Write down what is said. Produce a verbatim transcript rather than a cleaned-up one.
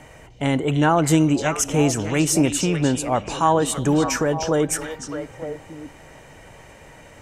And acknowledging the X K's racing achievements are polished door tread plates.